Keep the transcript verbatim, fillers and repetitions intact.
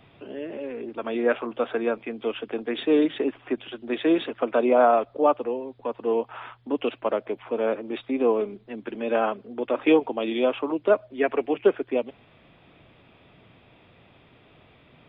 eh, la mayoría absoluta serían ciento setenta y seis, ciento setenta y seis, faltaría cuatro, cuatro votos para que fuera investido en, en primera votación con mayoría absoluta, y ha propuesto efectivamente